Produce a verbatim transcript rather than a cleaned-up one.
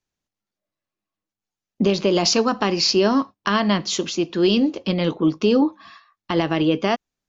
Des de la seva aparició ha anat substituint en el cultiu a la varietat